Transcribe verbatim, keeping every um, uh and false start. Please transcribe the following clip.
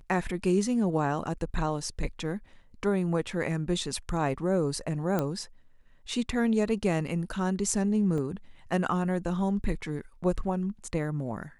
After gazing a while at the palace picture, during which her ambitious pride rose and rose, she turned yet again in condescending mood and honored the home picture with one stare more.